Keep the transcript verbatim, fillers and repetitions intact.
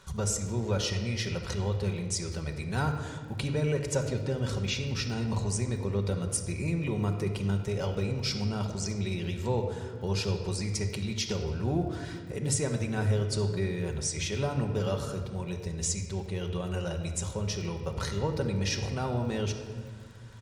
בסיבוב השני של הבחירות לנשיאות המדינה הוא קיבל קצת יותר מ-חמישים ושניים אחוז מקולות המצביעים, לעומת כמעט ארבעים ושמונה אחוז ליריבו, ראש האופוזיציה קיליץ' דארולו. נשיא המדינה הרצוג, הנשיא שלנו, ברך אתמול את נשיא טורקיה ארדואן על הניצחון שלו בבחירות. אני משוכנע, הוא אומר,